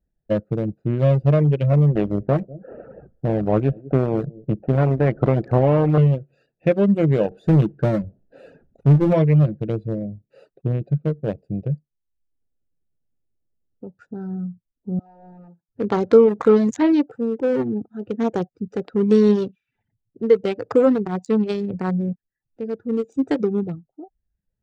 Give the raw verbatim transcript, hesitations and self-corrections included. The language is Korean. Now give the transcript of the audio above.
그런 불리한 사람들이 하는 얘기가 어 맞을 수도 있긴 한데 그런 경험을 해본 적이 없으니까 궁금하긴 해. 그래서 돈을 택할 것 같은데. 그렇구나. 어. 나도 그런 삶이 궁금하긴 하다. 진짜 돈이 근데 내가 그러면 나중에 나는 내가 돈이 진짜 너무 많고